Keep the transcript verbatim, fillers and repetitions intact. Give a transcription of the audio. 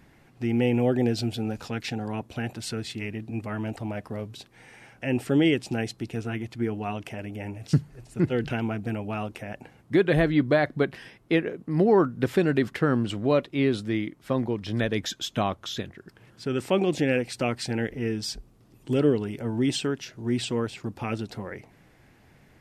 The main organisms in the collection are all plant-associated environmental microbes. And for me, it's nice because I get to be a wildcat again. It's it's the third time I've been a wildcat. Good to have you back, but in more definitive terms, what is the Fungal Genetics Stock Center? So the Fungal Genetics Stock Center is literally a research resource repository.